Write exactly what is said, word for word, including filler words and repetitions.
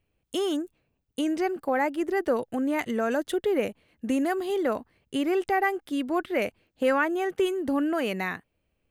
ᱤᱧ ᱤᱧᱨᱮᱱ ᱠᱚᱲᱟ ᱜᱤᱫᱽᱨᱟᱹ ᱫᱚ ᱩᱱᱤᱭᱟᱜ ᱞᱚᱞᱚ ᱪᱷᱩᱴᱤ ᱨᱮ ᱫᱤᱱᱟᱹᱢ ᱦᱤᱞᱳᱜ ᱤᱨᱟᱹᱞ ᱴᱟᱲᱟᱝ ᱠᱤᱵᱳᱨᱰ ᱨᱮ ᱦᱮᱣᱟ ᱧᱮᱞᱛᱮᱧ ᱫᱷᱚᱱᱱᱚ ᱮᱱᱟ ᱾